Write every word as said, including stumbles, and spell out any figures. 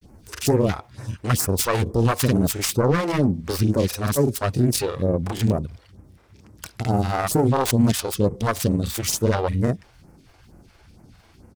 Ура! Начал свое полноценное существование без летательных настолок смотрите э, будем рады. А, он начал свое полноценное существование